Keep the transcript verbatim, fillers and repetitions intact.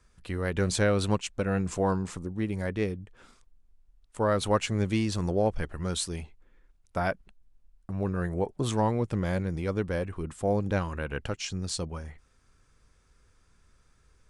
you, I don't say I was much better informed for the reading I did, for I was watching the V's on the wallpaper mostly. That, and wondering what was wrong with the man in the other bed who had fallen down at a touch in the subway.